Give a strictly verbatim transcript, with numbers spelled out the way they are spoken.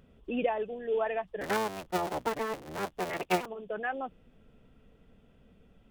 ir a algún lugar gastronómico o para no tener que amontonarnos